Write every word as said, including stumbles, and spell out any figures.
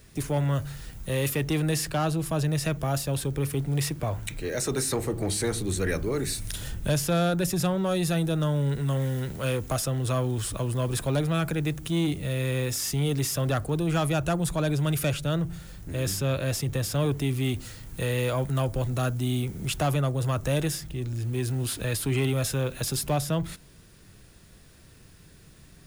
de forma é, efetiva, nesse caso, fazendo esse repasse ao seu prefeito municipal. Okay. Essa decisão foi consenso dos vereadores? Essa decisão nós ainda não, não é, passamos aos, aos nobres colegas, mas acredito que é, sim, eles são de acordo. Eu já vi até alguns colegas manifestando uhum. essa, essa intenção. Eu tive é, na oportunidade de estar vendo algumas matérias que eles mesmos é, sugeriam essa, essa situação.